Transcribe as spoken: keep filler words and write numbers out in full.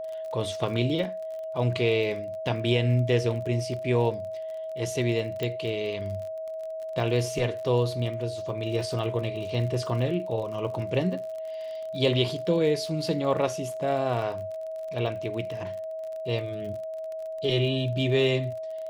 con su familia, aunque también desde un principio es evidente que tal vez ciertos miembros de su familia son algo negligentes con él o no lo comprenden. Y el viejito es un señor racista a la antigüita. Em, él vive